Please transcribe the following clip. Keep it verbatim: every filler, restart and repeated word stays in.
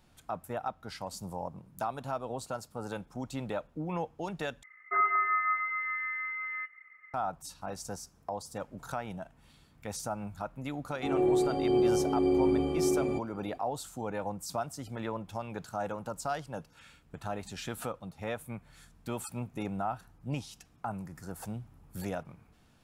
Abwehr abgeschossen worden. Damit habe Russlands Präsident Putin der UNO und der heißt es aus der Ukraine. Gestern hatten die Ukraine und Russland eben dieses Abkommen in Istanbul über die Ausfuhr der rund zwanzig Millionen Tonnen Getreide unterzeichnet. Beteiligte Schiffe und Häfen dürften demnach nicht angegriffen werden.